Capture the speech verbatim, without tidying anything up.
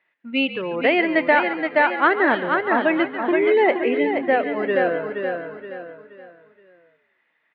வீட்டோட இருந்துட்டா இருந்துட்டா ஆனாலும் அவளுக்குள்ள இருந்த ஒரு